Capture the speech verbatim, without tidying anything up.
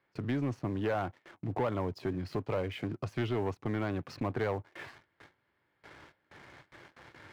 бизнесом. Я буквально вот сегодня с утра еще освежил воспоминания, посмотрел